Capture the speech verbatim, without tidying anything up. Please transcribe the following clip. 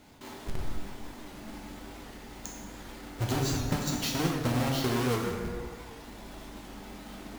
десять тысяч лет до нашей эры.